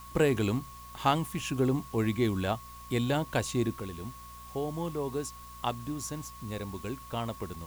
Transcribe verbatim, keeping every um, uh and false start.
പ്രേകളും ഹാഗ്ഫിഷുകളും ഒഴികെയുള്ള എല്ലാ കശേരുക്കളിലും ഹോമോലോഗസ് അബ്ഡ്യൂസൻസ് ഞരമ്പുകൾ കാണപ്പെടുന്നു.